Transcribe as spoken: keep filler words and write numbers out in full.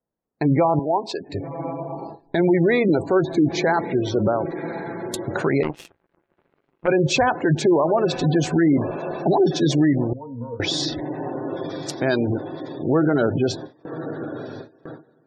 And God wants it to. And we read in the first two chapters about creation. But in chapter two, I want us to just read, I want us to just read one verse. And we're going to just